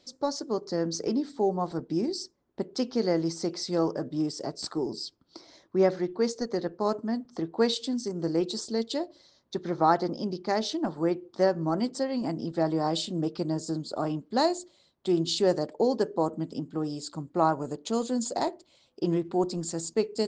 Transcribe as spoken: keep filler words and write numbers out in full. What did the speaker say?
As possible terms any form of abuse, particularly sexual abuse at schools. We have requested the department, through questions in the legislature, to provide an indication of whether monitoring and evaluation mechanisms are in place to ensure that all department employees comply with the Children's Act in reporting suspected